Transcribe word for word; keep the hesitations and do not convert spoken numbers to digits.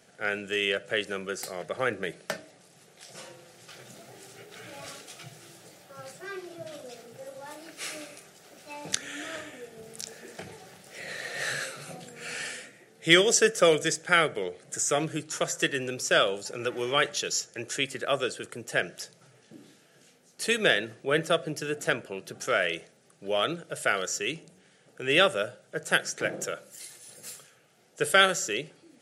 and the uh, page numbers are behind me. He also told this parable to some who trusted in themselves and that were righteous and treated others with contempt. Two men went up into the temple to pray, one a Pharisee and the other a tax collector. The Pharisee